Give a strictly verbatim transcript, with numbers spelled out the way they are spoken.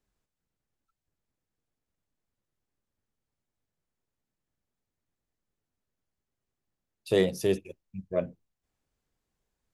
Sí, sí, sí. Bueno.